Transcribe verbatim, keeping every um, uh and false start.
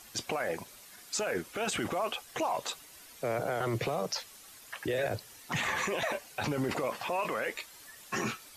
is playing. So, first we've got Plot. Uh, and Plot. Yeah. And then we've got Hardwick.